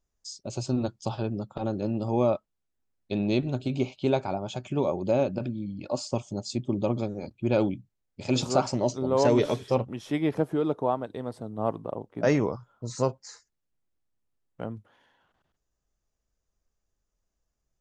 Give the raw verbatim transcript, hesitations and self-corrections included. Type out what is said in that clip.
اساس انك تصاحب ابنك فعلا، لان هو ان ابنك يجي يحكي لك على مشاكله او ده ده بيأثر في نفسيته لدرجه كبيره قوي، بيخلي الشخص بالظبط، احسن اللي اصلا هو وسوي مش اكتر. مش يجي يخاف يقول لك هو عمل ايه مثلا النهارده او كده. ايوه بالظبط. فاهم.